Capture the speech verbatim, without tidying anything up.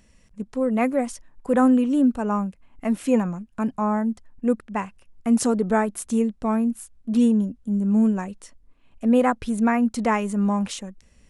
The poor negress could only limp along, and Philammon, unarmed, looked back and saw the bright steel points gleaming in the moonlight, and made up his mind to die as a monk should.